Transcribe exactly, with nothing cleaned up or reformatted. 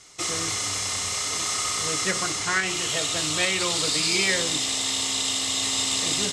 The different kinds that have been made over the years.